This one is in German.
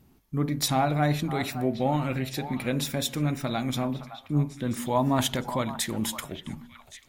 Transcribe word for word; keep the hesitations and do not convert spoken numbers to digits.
Nur die zahlreichen durch Vauban errichteten Grenzfestungen verlangsamten den Vormarsch der Koalitionstruppen.